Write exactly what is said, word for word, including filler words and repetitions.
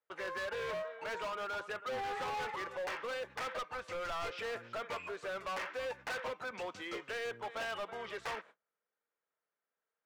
C'est zéré, mais on ne le sait plus. Nous sommes qu'il faudrait un peu plus se lâcher, un peu plus s'inventer, être plus motivé pour faire bouger son